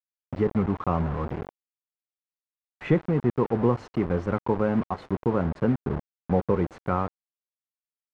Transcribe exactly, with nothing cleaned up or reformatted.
jednoduchá melodie. Všechny tyto oblasti ve zrakovém a sluchovém centru, motorická,